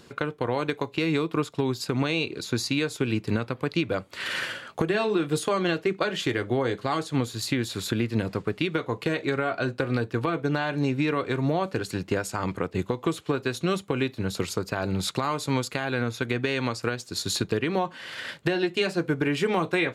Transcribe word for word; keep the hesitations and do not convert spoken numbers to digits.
kart parodė, kokie jautrūs klausimai susiję su lytinė tapatybė. Kodėl visuomenė taip aršiai reaguoja į klausimus susijusius su lytinė tapatybė, kokia yra alternatyva binariniai vyro ir moters lyties sampratai, kokius platesnius politinius ir socialinius klausimus kelia nesugebėjimas rasti susitarimo dėl lyties apibrėžimo, tai